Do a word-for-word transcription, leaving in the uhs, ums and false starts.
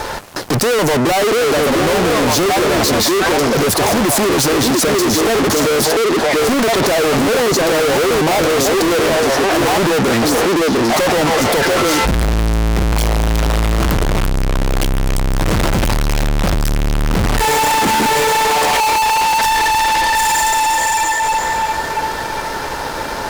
Meteen wat blijven, dat er nodig en zeker is. Het heeft een goede voeringsresultatie, sterke goede partijen, mooie partijen, hoge maatregelen en goede opbrengst. Kortom, top.